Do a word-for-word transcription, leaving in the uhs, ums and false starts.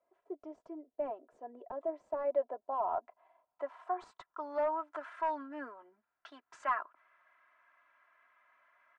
the distant banks on the other side of the bog, the first glow of the full moon peeps out.